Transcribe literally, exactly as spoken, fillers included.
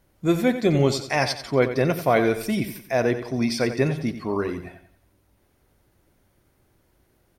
The victim was asked to identify the thief at a police identity parade.